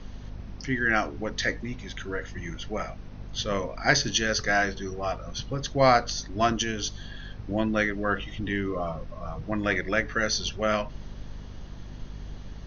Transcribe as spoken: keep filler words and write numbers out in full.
figuring out what technique is correct for you as well. So I suggest guys do a lot of split squats, lunges, one-legged work. You can do uh, uh, one-legged leg press as well.